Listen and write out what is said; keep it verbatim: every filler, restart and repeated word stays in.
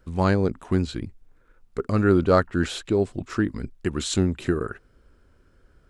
violent quinsy, but under the doctor's skillful treatment, it was soon cured.